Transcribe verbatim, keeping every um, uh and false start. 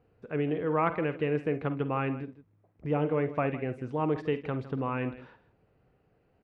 I mean, Iraq and Afghanistan come to mind. The ongoing fight against Islamic State comes to mind.